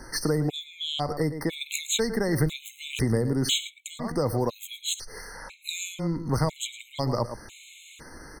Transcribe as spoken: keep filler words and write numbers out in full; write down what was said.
extreem. Maar ik zeker even nemen, dus dank daarvoor. We gaan lang af.